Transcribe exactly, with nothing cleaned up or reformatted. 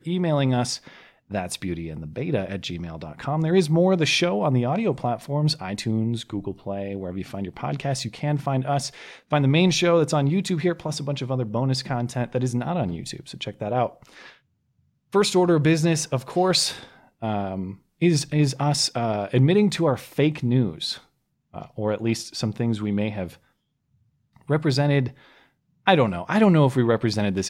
emailing us. That's beautyandthebeta at gmail dot com. There is more of the show on the audio platforms, iTunes, Google Play, wherever you find your podcasts. You can find us. Find the main show that's on YouTube here, plus a bunch of other bonus content that is not on YouTube. So check that out. First order of business, of course, um, is, is us uh, admitting to our fake news, uh, or at least some things we may have represented. I don't know. I don't know if we represented this